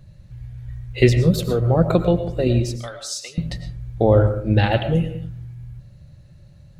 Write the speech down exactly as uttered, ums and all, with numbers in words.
His most remarkable plays are Saint or Madman?